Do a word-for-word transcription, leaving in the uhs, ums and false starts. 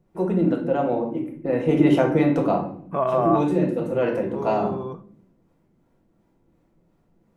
外国人だったらもういえー平気でひゃくえんとかひゃくごじゅうえんとか取られたりとか、あ